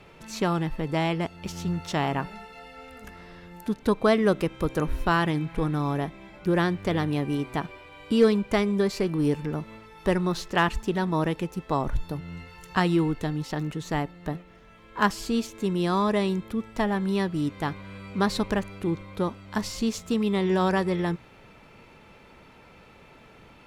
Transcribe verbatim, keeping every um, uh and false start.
fedele e sincera. Tutto quello che potrò fare in tuo onore durante la mia vita, io intendo eseguirlo per mostrarti l'amore che ti porto. Aiutami, San Giuseppe, assistimi ora in tutta la mia vita, ma soprattutto assistimi nell'ora della